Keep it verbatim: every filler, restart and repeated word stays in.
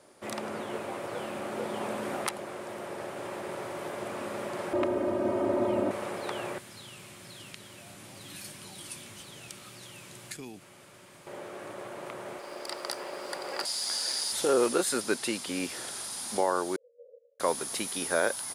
Cool. So this is the tiki bar we called the Tiki Hut.